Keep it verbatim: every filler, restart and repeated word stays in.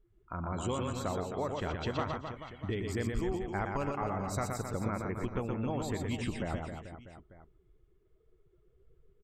Amazon sau orice altceva. De exemplu, Apple a lansat săptămâna trecută un nou serviciu pe Apple.